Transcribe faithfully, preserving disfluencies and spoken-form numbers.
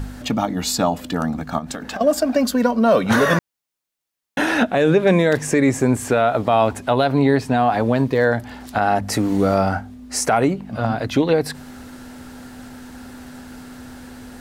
About yourself during the concert. Tell us some things we don't know. You live in I live in New York City since uh, about eleven years now. I went there uh, to uh, study uh, at Juilliard.